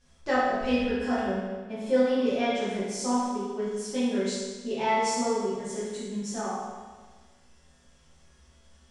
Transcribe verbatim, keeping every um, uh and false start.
took a paper cutter, and feeling the edge of it softly with his fingers, he added slowly as if to himself,